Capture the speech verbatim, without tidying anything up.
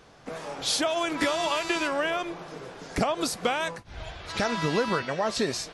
Show and go under the rim. Comes back. It's kind of deliberate. Now watch this.